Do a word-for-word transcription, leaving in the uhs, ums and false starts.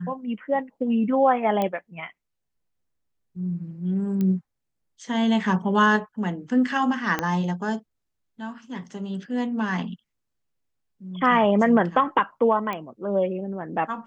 ก็มีเพื่อนคุยด้วยอะไรแบบเนี้ยอืมใช่เลยค่ะเพราะว่าเหมือนเพิ่งเข้ามหาลัยแล้วก็เนาะอยากจะมีเพื่อนใหม่อืมใช่ค่ะจมันเหมือนริงค่ะต้องปรับตัวใหม่หมดเลยมันเหมือนแบบครอบ